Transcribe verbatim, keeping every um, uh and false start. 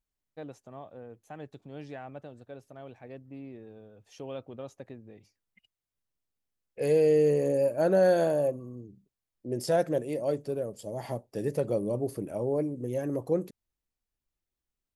الذكاء الاصطناعي، بتستعمل التكنولوجيا عامة والذكاء الاصطناعي والحاجات دي آه، في شغلك ودراستك ازاي؟ إيه، انا من ساعه ما الاي اي طلع بصراحه ابتديت اجربه في الاول، يعني ما كنت